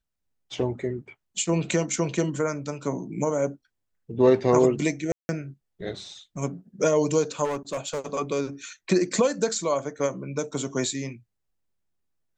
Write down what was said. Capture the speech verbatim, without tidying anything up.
شون كيمب. شون كيمب شون كيمب فعلا دنكر مرعب. دوايت هاورد. بليك جرين. يس. ودوايت هاورد صح. شاط كلايد داكسلر على فكره من دكرز كويسين.